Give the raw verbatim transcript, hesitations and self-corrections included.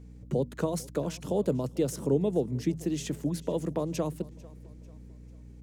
Podcast-Gast gekommen, der Matthias Krumme, der beim Schweizerischen Fußballverband arbeitet.